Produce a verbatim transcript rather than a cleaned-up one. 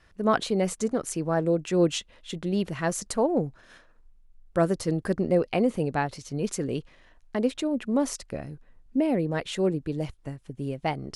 The Marchioness did not see why Lord George should leave the house at all. Brotherton couldn't know anything about it in Italy, and if George must go, Mary might surely be left there for the event.